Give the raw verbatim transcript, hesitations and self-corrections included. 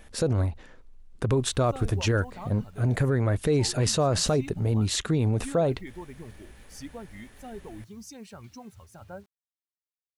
Suddenly, the boat stopped with a jerk, and uncovering my face, I saw a sight that made me scream with fright.